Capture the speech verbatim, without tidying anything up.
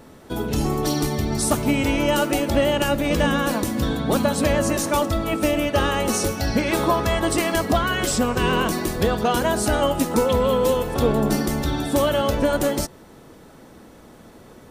Só queria viver a vida. Quantas vezes causei feridas e com medo de me apaixonar, meu coração ficou, ficou. Foram tantas